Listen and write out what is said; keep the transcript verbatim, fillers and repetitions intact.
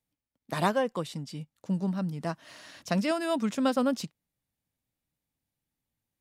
날아갈 것인지 궁금합니다. 장제원 의원 불출마 선언 직